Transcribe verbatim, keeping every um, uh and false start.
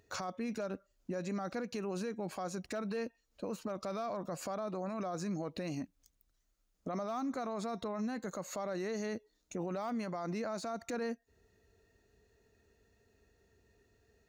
खा पी कर या जिमा कर के रोज़े को फासिद कर दे तो उस पर क़ज़ा और कफ़ारा दोनों लाजिम होते हैं। रमज़ान का रोज़ा तोड़ने का कफ़ारा यह है कि ग़ुलाम या बांदी आज़ाद करे,